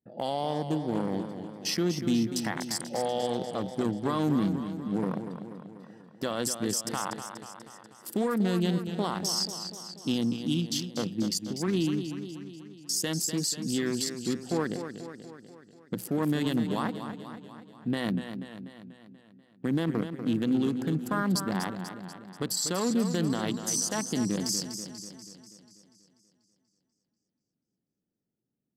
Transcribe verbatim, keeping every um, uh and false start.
all the world should be taxed, all of the Roman world does this tithe. Four million plus in each of these three census years reported. But four million what? Men. Remember, even Luke confirms that, but so did the night second this.